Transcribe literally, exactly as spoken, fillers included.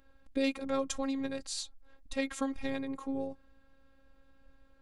Bake about twenty minutes. Take from pan and cool.